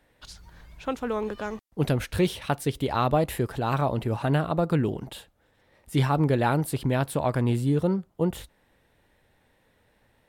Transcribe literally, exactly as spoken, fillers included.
schon verloren gegangen. Unterm Strich hat sich die Arbeit für Clara und Johanna aber gelohnt. Sie haben gelernt, sich mehr zu organisieren und